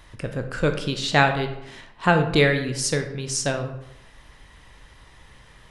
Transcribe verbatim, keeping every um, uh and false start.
of a cook, he shouted, "How dare you serve me so?"